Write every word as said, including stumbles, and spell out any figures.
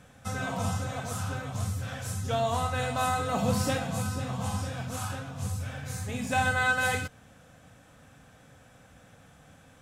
جان من حسین میزنن